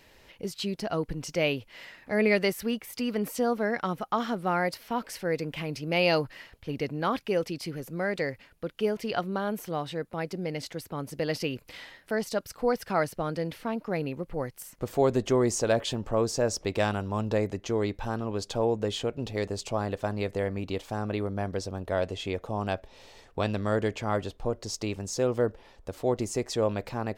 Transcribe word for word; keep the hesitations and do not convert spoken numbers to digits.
is due to open today. Earlier this week, Stephen Silver of Ahavard, Foxford in County Mayo pleaded not guilty to his murder, but guilty of manslaughter by diminished responsibility. First Up's courts correspondent Frank Rainey reports. Before the jury selection process began on Monday, the jury panel was told they shouldn't hear this trial if any of their immediate family were members of An Garda Síochána. When the murder charge is put to Stephen Silver, the forty-six-year-old mechanic